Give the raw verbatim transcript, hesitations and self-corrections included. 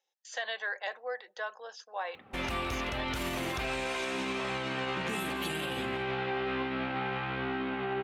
Senator Edward Douglas White was